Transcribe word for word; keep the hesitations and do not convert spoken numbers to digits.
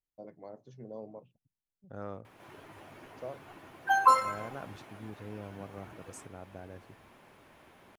انا ما عرفتش من اول مره. اه. صح. آه لا مش كتير، هي مرة واحدة بس اللي عدى عليها فيها.